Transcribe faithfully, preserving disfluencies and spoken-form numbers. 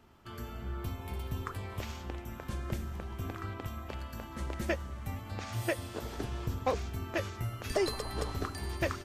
Hey. Hey. Oh. Hey. Hey.